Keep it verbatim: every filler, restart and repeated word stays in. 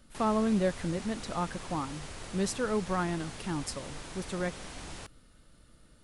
Following their commitment to Occoquan, Mister O'Brien of Council was directed